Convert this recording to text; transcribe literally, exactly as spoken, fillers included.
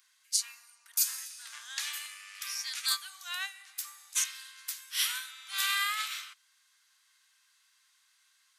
to bananas. In other words, how bad?